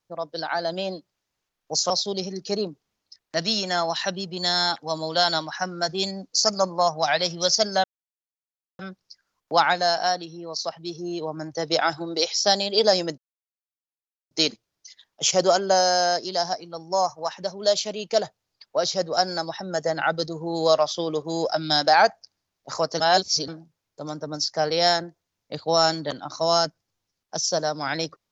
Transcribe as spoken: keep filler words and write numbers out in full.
رب العالمين ورسوله الكريم نبينا وحبيبنا ومولانا محمد صلى الله عليه وسلم وعلى آله وصحبه ومن تبعهم بإحسان إلى يوم الدين. أشهد أن لا إله إلا الله وحده لا شريك له وأشهد أن محمدا عبده ورسوله أما بعد. Ikhwatul Islam, teman-teman sekalian, ikhwan dan akhwat, Assalamualaikum